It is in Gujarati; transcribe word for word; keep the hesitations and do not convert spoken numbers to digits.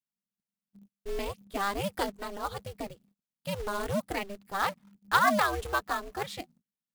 મેં ક્યારેય કલ્પના નહોતી કરી કે મારું ક્રેડિટ કાર્ડ આ લાઉન્જમાં કામ કરશે.